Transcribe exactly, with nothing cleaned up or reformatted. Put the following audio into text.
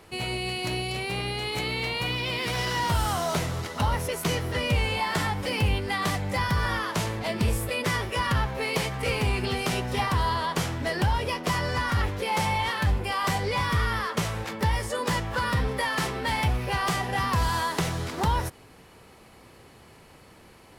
Όσοι στη βία δυνατά, εμείς την αγάπη τη γλυκιά, με λόγια καλά και αγκαλιά, παίζουμε πάντα με χαρά.